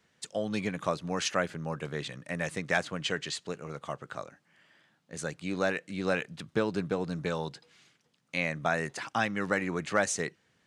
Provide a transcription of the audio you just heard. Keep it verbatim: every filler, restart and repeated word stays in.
it's only going to cause more strife and more division. And I think that's when churches split over the carpet color. It's like you let it, you let it build and build and build, and by the time you're ready to address it,